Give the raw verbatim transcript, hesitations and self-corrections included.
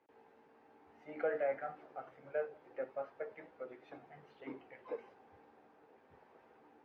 Seagull diagrams are similar with a perspective projection and straight edges.